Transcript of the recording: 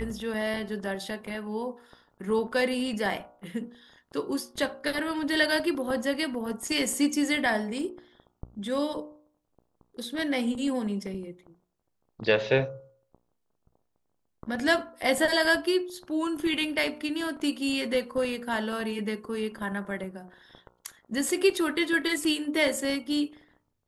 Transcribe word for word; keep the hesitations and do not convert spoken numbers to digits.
जो है, जो दर्शक है वो रोकर ही जाए। तो उस चक्कर में मुझे लगा कि बहुत जगह बहुत सी ऐसी चीजें डाल दी जो उसमें नहीं होनी चाहिए थी। जैसे? मतलब ऐसा लगा कि स्पून फीडिंग टाइप की नहीं होती कि ये देखो ये खा लो और ये देखो ये खाना पड़ेगा। जैसे कि छोटे छोटे सीन थे ऐसे कि